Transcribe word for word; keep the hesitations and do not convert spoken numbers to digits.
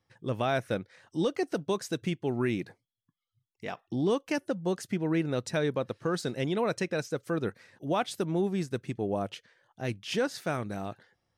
Leviathan. Look at the books that people read. Yeah. Look at the books people read and they'll tell you about the person. And you know what? I take that a step further. Watch the movies that people watch. I just found out